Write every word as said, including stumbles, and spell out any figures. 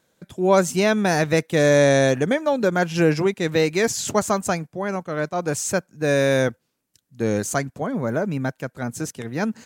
Troisième avec euh, le même nombre de matchs joués que Vegas, soixante-cinq points, donc un retard de, sept, de, de cinq points. Voilà, mes maths quatre trente-six qui reviennent.